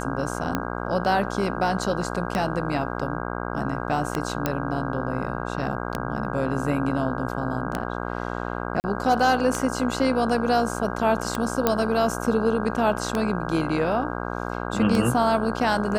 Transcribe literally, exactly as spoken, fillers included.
gittin desen. O der ki ben çalıştım, kendim yaptım. Hani ben seçimlerimden dolayı şey yaptım. Hani böyle zengin oldum falan der. Ya bu kaderle seçim şeyi bana biraz, tartışması bana biraz tırvırı bir tartışma gibi geliyor. Çünkü Hı-hı. insanlar bunu kendileri